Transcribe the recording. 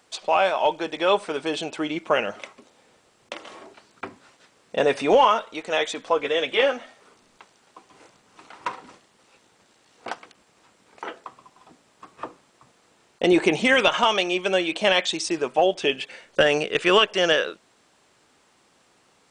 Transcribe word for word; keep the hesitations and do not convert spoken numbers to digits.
supply all good to go for the Vision three D printer. And if you want, you can actually plug it in again. And you can hear the humming even though you can't actually see the voltage thing. If you looked in at